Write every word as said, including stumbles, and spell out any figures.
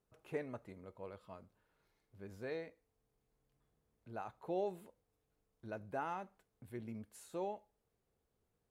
כן מתאים לכל אחד. וזה לעקוב, לדעת ולמצוא